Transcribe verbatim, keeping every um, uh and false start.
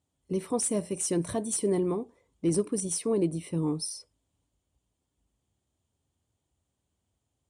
Les Français affectionnent traditionnellement les oppositions et les différences.